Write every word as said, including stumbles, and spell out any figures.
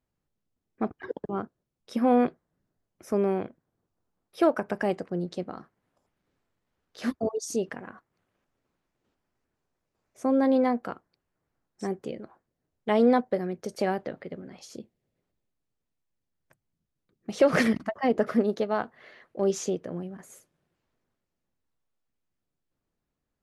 まあ、パンダは基本、その、評価高いとこに行けば、基本美味しいから、そんなになんか、なんていうの、ラインナップがめっちゃ違うってわけでもないし、まあ評価が高いとこに行けば美味しいと思います。